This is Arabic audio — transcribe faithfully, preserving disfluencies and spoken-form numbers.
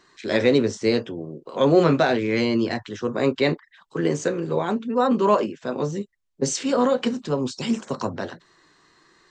في الاغاني بالذات، وعموما بقى اغاني اكل شرب ايا كان، كل انسان من اللي هو عنده بيبقى عنده راي، فاهم قصدي؟ بس في اراء كده بتبقى مستحيل تتقبلها.